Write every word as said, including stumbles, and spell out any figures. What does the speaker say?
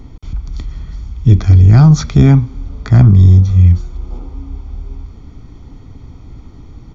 итальянские комедии